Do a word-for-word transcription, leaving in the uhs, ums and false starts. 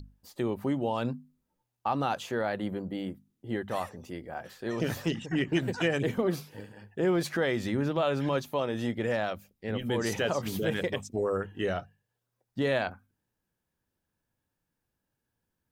Stu, if we won, I'm not sure I'd even be here talking to you guys. It was, it was, it was crazy. It was about as much fun as you could have in You've a forty hour span. Before, yeah, yeah.